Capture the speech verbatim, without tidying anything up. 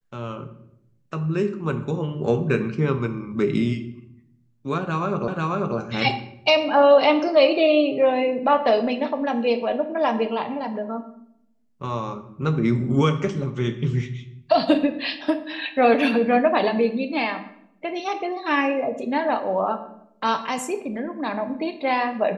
Ờ, tâm lý của mình cũng không ổn định khi mà mình bị quá đói hoặc là đói hoặc là hạ đường. Em ờ em cứ nghĩ đi, rồi bao tử mình nó không làm việc, và lúc nó làm việc lại nó làm được không? Ờ, nó bị quên cách làm việc. rồi rồi rồi nó phải làm việc như thế nào? Cái thứ nhất, cái thứ hai là chị nói là ủa, à, axit thì nó lúc nào nó cũng tiết ra vậy,